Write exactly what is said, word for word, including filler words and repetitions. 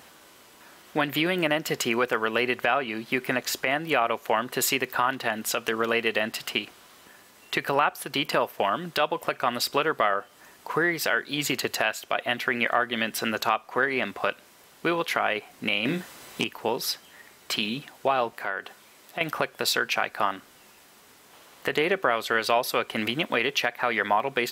When viewing an entity with a related value, you can expand the AutoForm to see the contents of the related entity. To collapse the detail form, double-click on the splitter bar. Queries are easy to test by entering your arguments in the top query input. We will try name equals T wildcard and click the search icon. The data browser is also a convenient way to check how your model-based